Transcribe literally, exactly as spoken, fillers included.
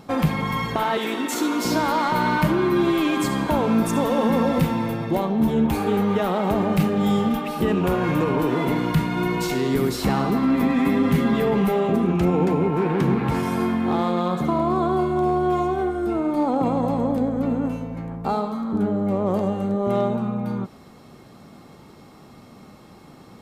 白云青山一重重，望眼天涯一片朦胧，只有相遇有梦梦。啊啊啊！